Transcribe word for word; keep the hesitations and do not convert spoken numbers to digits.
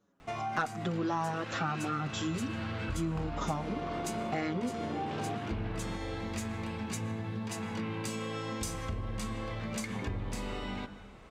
Abdullah Tamaji, Yu Kong, and